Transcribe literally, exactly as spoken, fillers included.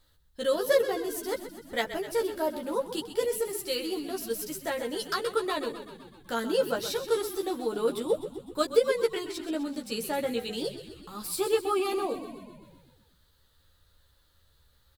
Roger Bannister ప్రపంచ రికార్డును కిక్కిరిసిన స్టేడియంలో సృష్టిస్తాడని అనుకున్నాను, కానీ వర్షం కురుస్తున్న ఓ రోజు కొద్దిమంది ప్రేక్షకుల ముందు చేశాడని విని ఆశ్చర్యపోయాను.